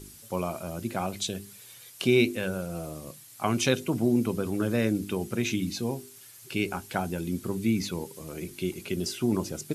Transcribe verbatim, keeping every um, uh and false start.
uh, di calce che uh, a un certo punto, per un evento preciso che accade all'improvviso uh, e che, che nessuno si aspettava,